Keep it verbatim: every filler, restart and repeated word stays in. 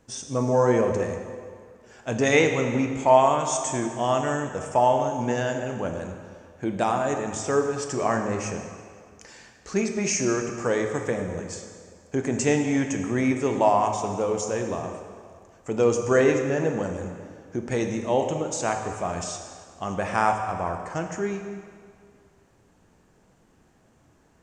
Memorial Day, a day when we pause to honor the fallen men and women who died in service to our nation. Please be sure to pray for families who continue to grieve the loss of those they love, for those brave men and women who paid the ultimate sacrifice on behalf of our country